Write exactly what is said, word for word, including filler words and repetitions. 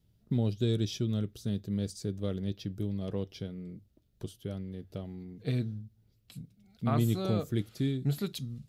може да е решил, нали, последните месеци едва ли не, че бил нарочен, постоянни там е, мини конфликти. Мисля, че